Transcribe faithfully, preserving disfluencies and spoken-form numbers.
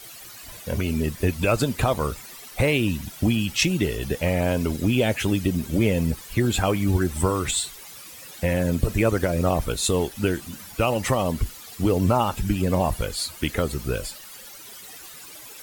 I mean, it, it doesn't cover, hey, we cheated and we actually didn't win. Here's how you reverse and put the other guy in office. So there, Donald Trump will not be in office because of this.